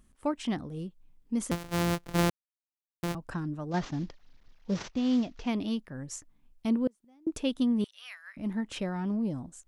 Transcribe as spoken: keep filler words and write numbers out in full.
Fortunately, Missus now convalescent, was staying at Ten Acres and was then taking the air in her chair on wheels.